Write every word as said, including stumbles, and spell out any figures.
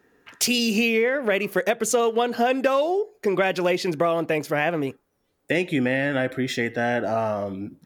T here, ready for episode one hundred. Congratulations, bro, and thanks for having me. Thank you, man. I appreciate that. Um,